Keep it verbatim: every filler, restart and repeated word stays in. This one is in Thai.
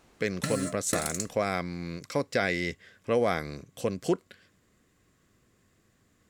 เป็นคนประสานความเข้าใจระหว่างคนพุทธ